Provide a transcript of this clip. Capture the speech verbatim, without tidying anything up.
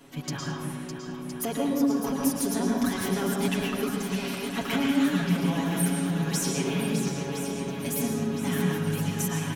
Bitte auf. Seit unserem kurzen Zusammentreffen auf Network hat keine Ahnung, wo er ist. Es sind merkwürdige Zeiten.